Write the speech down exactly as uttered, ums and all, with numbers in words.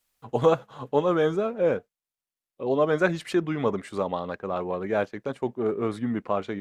Ona ona benzer evet. Ona benzer hiçbir şey duymadım şu zamana kadar bu arada. Gerçekten çok, eee, özgün bir parça